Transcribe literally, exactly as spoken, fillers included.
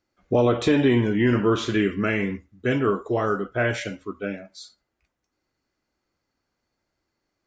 While attending the University of Maine, Bender acquired a passion for dance.